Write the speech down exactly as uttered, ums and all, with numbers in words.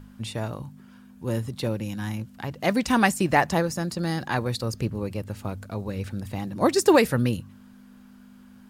show with Jodie, and I, I every time I see that type of sentiment, I wish those people would get the fuck away from the fandom, or just away from me.